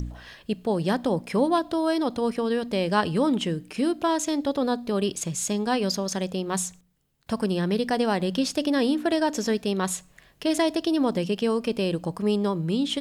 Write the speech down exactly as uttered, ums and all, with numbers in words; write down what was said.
一方、野党共和党への投票予定が よんじゅうきゅうパーセント となっており、接戦が予想されています。特にアメリカでは歴史的なインフレが続いています。経済的にも打撃を受けている国民の民主